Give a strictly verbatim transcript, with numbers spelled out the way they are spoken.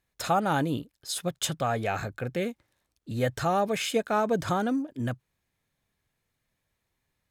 स्थानानि स्वच्छतायाः कृते यथावश्यकावधानं न